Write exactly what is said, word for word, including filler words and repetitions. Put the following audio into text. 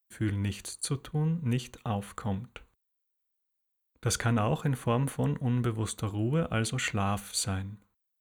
Gefühl, nichts zu tun, nicht aufkommt. Das kann auch in Form von unbewusster Ruhe, also Schlaf, sein.